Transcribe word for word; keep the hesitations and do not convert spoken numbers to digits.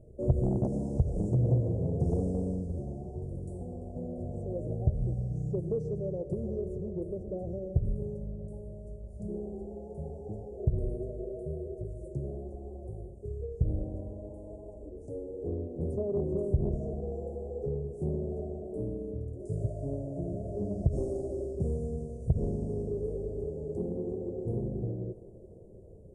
Submission and obedience, we will lift our hands. Total praise.